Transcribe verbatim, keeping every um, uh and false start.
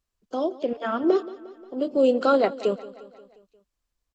tốt trong nhóm á. Không biết Nguyên có gặp chưa?